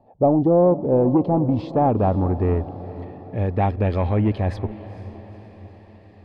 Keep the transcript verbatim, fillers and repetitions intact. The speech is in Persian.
و اونجا یکم بیشتر در مورد دغدغه‌های کسب و